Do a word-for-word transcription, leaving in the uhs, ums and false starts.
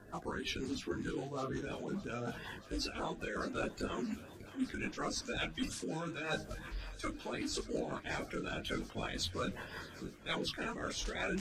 operations renewal levy that would uh, is out there, that um, we could address that before that took place or after that took place. But that was kind of our strategy.